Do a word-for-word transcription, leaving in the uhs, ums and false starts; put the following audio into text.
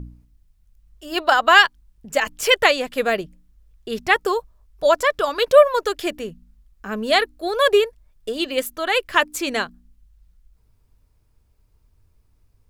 এ বাবা, যাচ্ছেতাই একেবারে! এটা তো পচা টমেটোর মতো খেতে। আমি আর কোনওদিন এই রেস্তোরাঁয় খাচ্ছি না।